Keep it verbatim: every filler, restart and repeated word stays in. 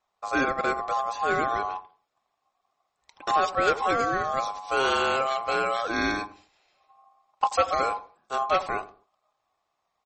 very, very,